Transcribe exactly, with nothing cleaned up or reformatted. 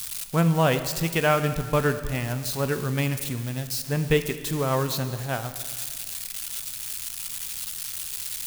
When light, take it out into buttered pans, let it remain a few minutes, then bake it two hours and a half.